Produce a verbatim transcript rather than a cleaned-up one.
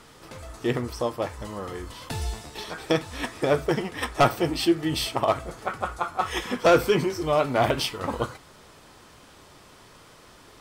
Gave himself a hemorrhage. that thing, that thing should be shot. That thing is not natural.